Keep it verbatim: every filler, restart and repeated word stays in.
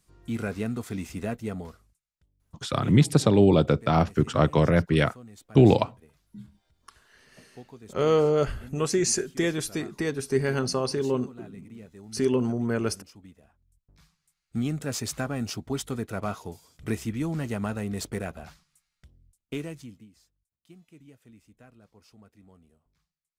irradiando felicidad y amor. Niin mistä sä luulet, että F yksi aikoo repiä tuloa? Öö, no siis tietysti, tietysti hehän saa silloin, silloin mun mielestä. Mientras estaba en su puesto de trabajo, recibió una llamada inesperada. Era Yildiz, quien quería felicitarla por su matrimonio.